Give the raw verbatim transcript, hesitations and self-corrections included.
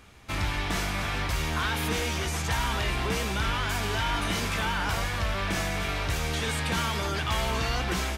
I fill your stomach with my loving cup. Just come on over.